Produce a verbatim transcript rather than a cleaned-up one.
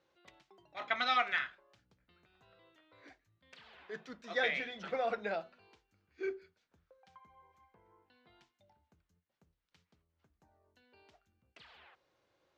Porca madonna! E tutti gli okay, angeli in colonna!